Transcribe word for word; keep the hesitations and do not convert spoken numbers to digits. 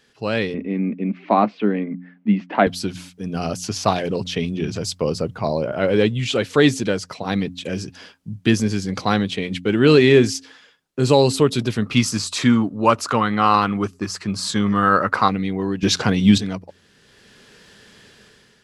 play in in fostering these types of in, uh, societal changes, I suppose I'd call it. I, I usually I phrased it as climate, as businesses and climate change, but it really is. There's all sorts of different pieces to what's going on with this consumer economy where we're just kind of using up